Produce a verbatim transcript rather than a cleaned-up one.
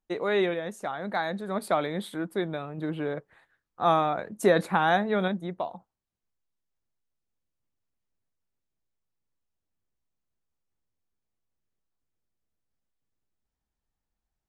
我也有点想，因为感觉这种小零食最能就是，呃，解馋又能抵饱。